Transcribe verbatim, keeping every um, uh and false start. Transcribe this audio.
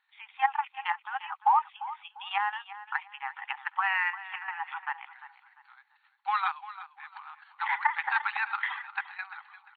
Sistema respiratorio o sincitial respiratorio. Se puede decir de las dos maneras. Hola, hola. Estamos peleando, está peleando.